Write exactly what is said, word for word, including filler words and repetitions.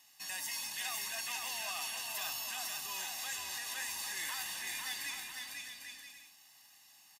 Nayeli Laura Novoa, cantando veinte veinte.